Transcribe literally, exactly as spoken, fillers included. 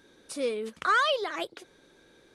too. I like